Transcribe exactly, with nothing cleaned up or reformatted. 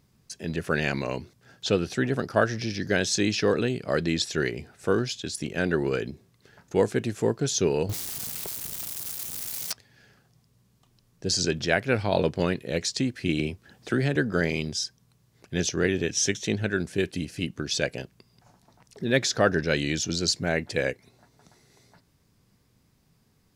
and different ammo. So the three different cartridges you're going to see shortly are these three. First is the Underwood four fifty-four Casull. This is a jacketed hollow point X T P, three hundred grains, and it's rated at sixteen fifty feet per second. The next cartridge I used was this Magtech